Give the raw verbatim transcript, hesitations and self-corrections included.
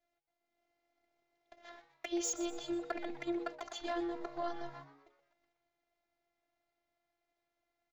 Песня Димка, любимка, Татьяна Буланова.